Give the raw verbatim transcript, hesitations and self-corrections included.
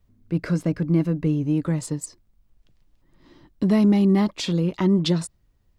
because they could never be the aggressors. They may naturally and just